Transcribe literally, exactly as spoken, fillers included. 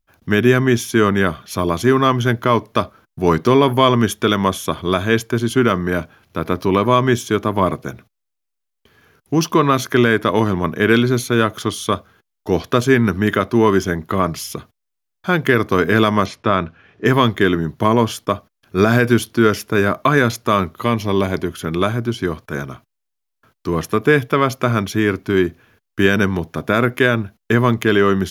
Mediamission ja salasiunaamisen kautta voit olla valmistelemassa läheistesi sydämiä tätä tulevaa missiota varten. Uskon askeleita ohjelman edellisessä jaksossa kohtasin Mika Tuovisen kanssa. Hän kertoi elämästään, evankeliumin palosta, lähetystyöstä ja ajastaan kansanlähetyksen lähetysjohtajana. Tuosta tehtävästä hän siirtyi pienen mutta tärkeän evankelioimis